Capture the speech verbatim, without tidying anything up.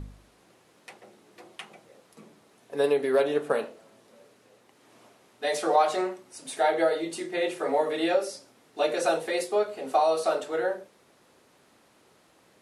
and then it'll be ready to print. Thanks for watching. Subscribe to our YouTube page for more videos. Like us on Facebook and follow us on Twitter.